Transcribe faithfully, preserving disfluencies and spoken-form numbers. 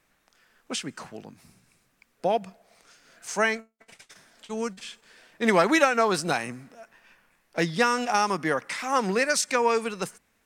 What should we call him? Bob? Frank? George? Anyway, we don't know his name. A young armor bearer. Come, let us go over to the